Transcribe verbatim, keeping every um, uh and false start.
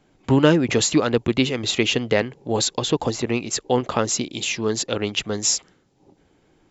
Brunei, which was still under British administration then, was also considering its own currency issuance arrangements.